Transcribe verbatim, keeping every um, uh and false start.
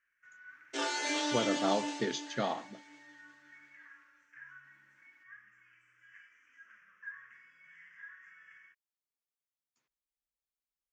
What about his job?